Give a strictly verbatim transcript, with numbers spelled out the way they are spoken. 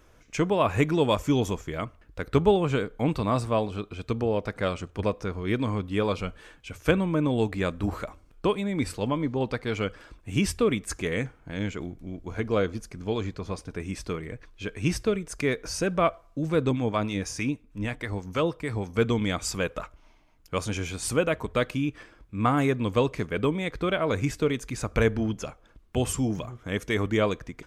Čo bola Hegelová filozofia, tak to bolo, že on to nazval, že, že to bola taká, že podľa toho jednoho diela, že, že fenomenológia ducha. To inými slovami bolo také, že historické, že u, u Hegela je vždy dôležitosť vlastne tej histórie, že historické seba uvedomovanie si nejakého veľkého vedomia sveta. Vlastne, že, že svet ako taký má jedno veľké vedomie, ktoré ale historicky sa prebúdza, posúva, hej, v tej jeho dialektike.